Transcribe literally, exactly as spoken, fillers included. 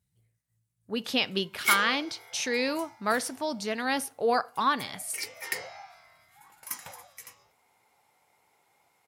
We can't be kind, true, merciful, generous, or honest.